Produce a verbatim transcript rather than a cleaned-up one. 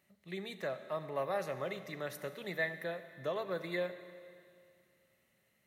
Limita amb la base marítima estatunidenca de la badia